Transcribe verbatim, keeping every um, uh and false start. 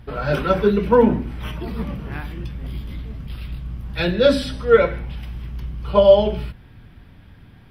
But I have nothing to prove. And this script called